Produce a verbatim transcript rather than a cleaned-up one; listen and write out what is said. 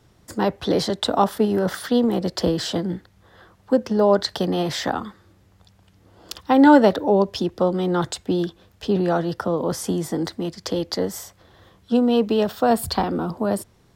It's my pleasure to offer you a free meditation with Lord Ganesha. I know that all people may not be periodical or seasoned meditators. You may be a first-timer who has